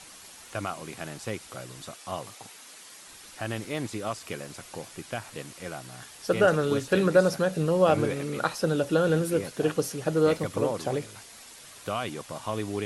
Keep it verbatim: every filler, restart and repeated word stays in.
Tämä oli hänen seikkailunsa alku. Hänen ensiaskelensa kohti tähden elämää. صدق انا الفيلم ده انا سمعت ان هو من احسن الافلام اللي نزلت في التاريخ بس لحد دلوقتي ما اتفرجتش عليه. Tai jopa Hollywoodin